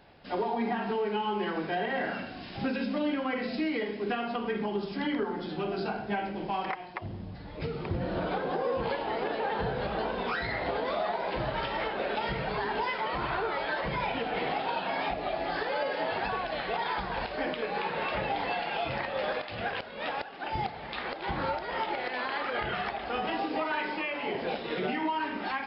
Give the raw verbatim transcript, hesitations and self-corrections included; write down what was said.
at what we have going on there with that air. Because there's really no way to see it without something called a streamer, which is what this tactical fog acts like.